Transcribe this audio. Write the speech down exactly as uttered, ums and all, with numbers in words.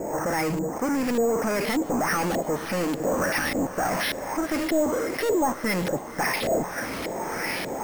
But I didn't even really pay attention to how much has changed over time. So it's a good, good lesson in perspective.